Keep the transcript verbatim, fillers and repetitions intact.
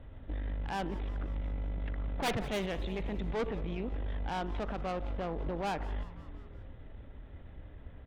Um, it's quite a pleasure to listen to both of you um, talk about the, the work.